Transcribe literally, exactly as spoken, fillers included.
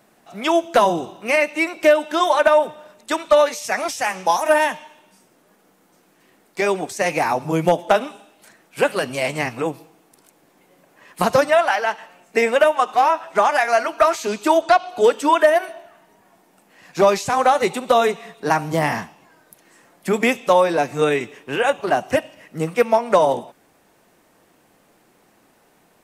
Nhu cầu nghe tiếng kêu cứu ở đâu, chúng tôi sẵn sàng bỏ ra. Kêu một xe gạo mười một tấn rất là nhẹ nhàng luôn. Và tôi nhớ lại là tiền ở đâu mà có, rõ ràng là lúc đó sự chu cấp của Chúa đến. Rồi sau đó thì chúng tôi làm nhà. Chúa biết tôi là người rất là thích những cái món đồ